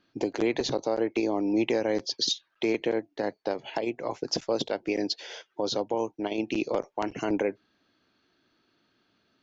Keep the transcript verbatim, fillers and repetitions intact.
The greatest authority on meteorites stated that the height of its first appearance was about ninety or one hundred.